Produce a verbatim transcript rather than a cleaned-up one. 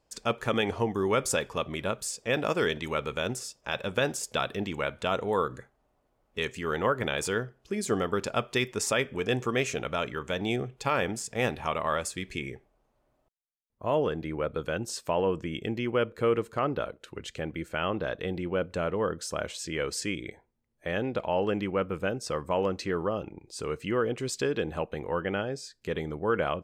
upcoming Homebrew Website Club meetups, and other IndieWeb events at events dot indieweb dot org. If you're an organizer, please remember to update the site with information about your venue, times, and how to R S V P. All IndieWeb events follow the IndieWeb Code of Conduct, which can be found at indieweb dot org slash C O C. And all IndieWeb events are volunteer-run, so if you are interested in helping organize, getting the word out,